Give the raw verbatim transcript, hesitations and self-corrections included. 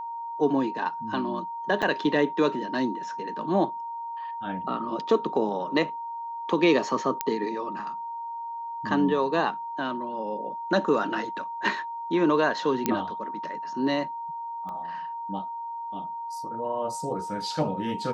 思いが、あの、だから嫌いってわけじゃないんですけれども、はい、あのちょっとこうね、トゲが刺さっているような感情が、うん、あのなくはないというのが正直なところみたいですね。まあ、あまあ、まあ、それはそうですね。しかも一応